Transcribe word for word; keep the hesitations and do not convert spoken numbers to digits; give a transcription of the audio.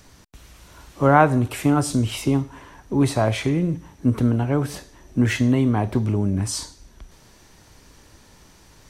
Ur εad nekfi asmekti wis ɛecrin n tmenɣiwt n ucennay Meɛtub Lwennas.